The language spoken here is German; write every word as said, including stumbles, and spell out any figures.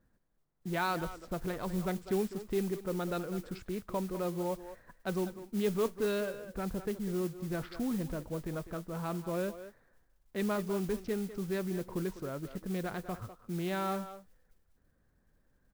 ja, dass es da vielleicht auch so ein Sanktionssystem gibt, wenn man dann irgendwie zu spät kommt oder so. Also mir wirkte dann tatsächlich so dieser Schulhintergrund, den das Ganze haben soll, immer so ein bisschen zu sehr wie eine Kulisse. Also ich hätte mir da einfach mehr